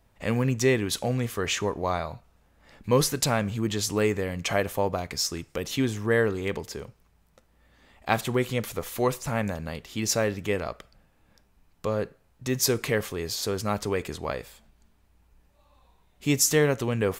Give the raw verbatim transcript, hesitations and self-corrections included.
And when he did, it was only for a short while. Most of the time, he would just lay there and try to fall back asleep, but he was rarely able to. After waking up for the fourth time that night, he decided to get up, but did so carefully so as not to wake his wife. He had stared out the window